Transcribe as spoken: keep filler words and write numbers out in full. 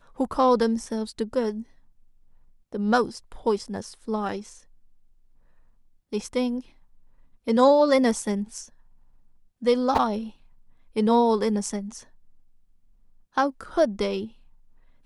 who call themselves the good, the most poisonous flies. They sting in all innocence. They lie in all innocence. How could they,